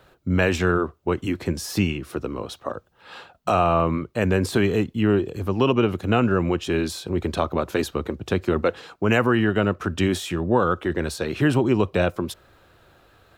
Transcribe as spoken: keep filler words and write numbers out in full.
measure what you can see for the most part. Um, and then so you have a little bit of a conundrum, which is, and we can talk about Facebook in particular, but whenever you're going to produce your work, you're going to say, here's what we looked at from